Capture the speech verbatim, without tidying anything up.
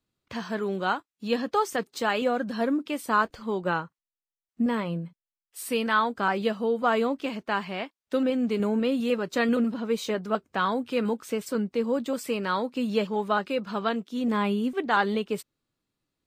ठहरूंगा, यह तो सच्चाई और धर्म के साथ होगा। नाइन सेनाओं का यहोवा यूं कहता है, तुम इन दिनों में ये वचन उन भविष्यद्वक्ताओं के मुख से सुनते हो जो सेनाओं के यहोवा के भवन की नाईव डालने के